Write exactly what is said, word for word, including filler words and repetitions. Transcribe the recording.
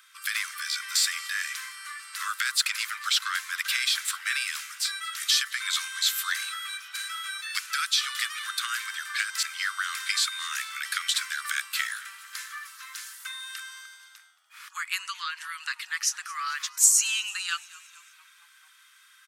video visit the same day. Our vets can even prescribe medication for many ailments, and shipping is always free. With Dutch, you'll get more time with your pets and year-round peace of mind when it comes to their vet care. We're in the laundry room that connects to the garage, seeing the young...